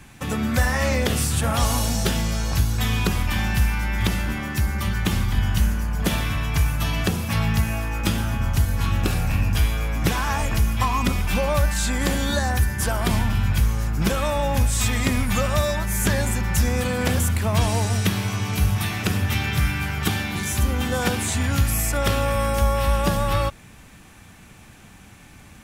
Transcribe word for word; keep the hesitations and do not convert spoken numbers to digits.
The maelstrom. Light on the porch you left on. No, she wrote, says the dinner is cold. He still loves you so.